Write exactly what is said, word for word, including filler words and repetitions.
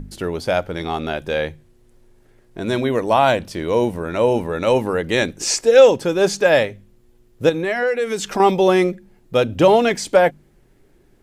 was happening on that day. And then we were lied to over and over and over again. Still to this day, the narrative is crumbling, but don't expect